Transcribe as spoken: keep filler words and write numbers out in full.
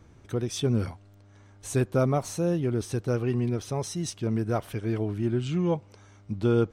Collectionneur. C'est à Marseille, le sept avril mille neuf cent six, qu'un Médard Ferrero vit le jour. De